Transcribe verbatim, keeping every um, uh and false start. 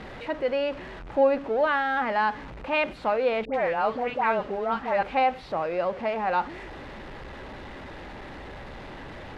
出嗰啲配股啊，係啦 ，cap 水嘢出嚟啦 ，OK， 教育股啦，係啦 ，cap 水 ，OK， 係啦。